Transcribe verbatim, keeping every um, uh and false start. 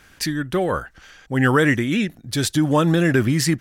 to your door. When you're ready to eat, just do one minute of easy